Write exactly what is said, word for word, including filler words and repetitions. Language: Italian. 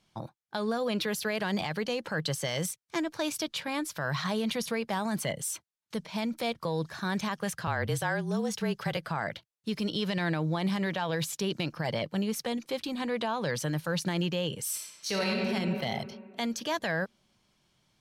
a low interest rate on everyday purchases, and a place to transfer high interest rate balances. The PenFed Gold contactless card is our lowest rate credit card. You can even earn a one hundred dollars statement credit when you spend fifteen hundred dollars in the first ninety days. Join PenFed, and together,